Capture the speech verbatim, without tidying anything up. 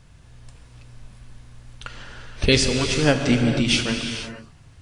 Okay, so once you have D V D shrink